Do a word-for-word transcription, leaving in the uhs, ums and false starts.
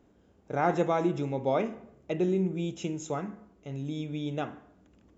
Rajabali Jumabhoy Adelene Wee Chin Suan and Lee Wee Nam